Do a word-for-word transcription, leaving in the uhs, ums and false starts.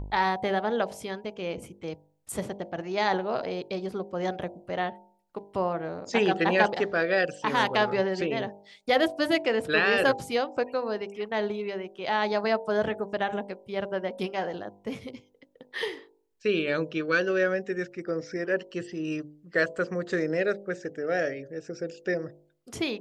ah, te daban la opción de que si te, si se te perdía algo, eh, ellos lo podían recuperar por a, Sí, cam- a tenías cambio, que pagar, sí, me ajá, a cambio acuerdo. de Sí, dinero. Ya después de que descubrí esa claro. opción, fue como de que un alivio de que, ah, ya voy a poder recuperar lo que pierda de aquí en adelante. Sí, aunque igual obviamente tienes que considerar que si gastas mucho dinero, pues se te va y ese es el tema. Sí,